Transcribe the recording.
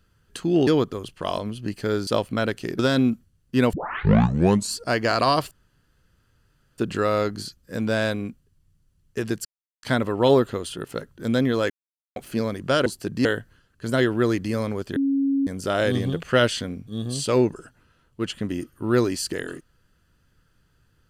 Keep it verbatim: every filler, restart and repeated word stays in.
tool to deal with those problems because self-medicated. Then, you know, once I got off the drugs, and then it, it's kind of a roller coaster effect. And then you're like, I don't feel any better to deal, because now you're really dealing with your anxiety mm-hmm. and depression mm-hmm. sober, which can be really scary.